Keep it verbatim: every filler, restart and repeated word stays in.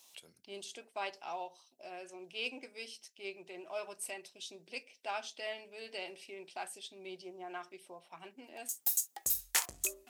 die ein Stück weit auch äh, so ein Gegengewicht gegen den eurozentrischen Blick darstellen will, der in vielen klassischen Medien ja nach wie vor vorhanden ist.